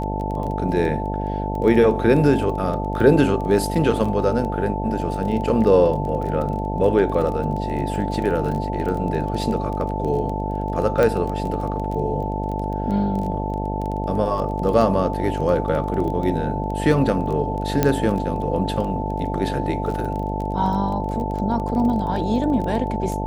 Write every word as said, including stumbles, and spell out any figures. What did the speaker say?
어, 근데 오히려 그랜드 조, 아, 그랜드 조, 웨스틴 조선보다는 그랜드 조선이 좀 더 뭐 이런 먹을 거라든지 술집이라든지 이런 데 훨씬 더 가깝고 바닷가에서도 훨씬 더 가깝고 음. 어, 아마 너가 아마 되게 좋아할 거야. 그리고 거기는 수영장도 실내 수영장도 엄청 이쁘게 잘 돼 있거든. 아, 그렇구나. 그러면 아, 이름이 왜 이렇게 비슷